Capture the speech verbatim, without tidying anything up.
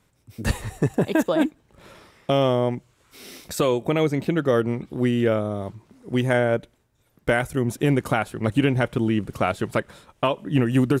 Explain. Um, so when I was in kindergarten, we uh, we had bathrooms in the classroom. Like you didn't have to leave the classroom. It's like, oh, you know, you there's